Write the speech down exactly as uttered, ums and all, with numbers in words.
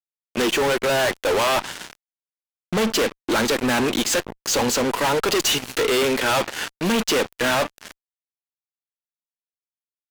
ในช่วงแรกๆแต่ว่าไม่เจ็บหลังจากนั้นอีกสักสองสามครั้งก็จะชินไปเองครับไม่เจ็บครับ